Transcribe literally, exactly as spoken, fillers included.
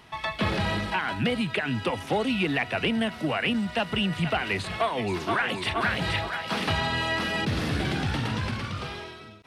American Top cuarenta en la cadena cuarenta principales. All right, right, right.